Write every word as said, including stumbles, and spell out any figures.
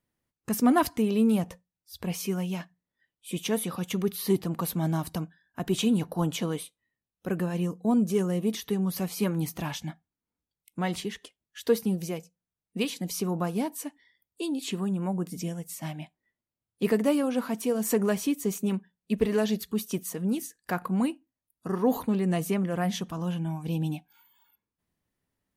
«Космонавт ты или нет?» — спросила я. «Сейчас я хочу быть сытым космонавтом, а печенье кончилось», — проговорил он, делая вид, что ему совсем не страшно. Мальчишки, что с них взять? Вечно всего боятся и ничего не могут сделать сами. И когда я уже хотела согласиться с ним и предложить спуститься вниз, как мы рухнули на землю раньше положенного времени.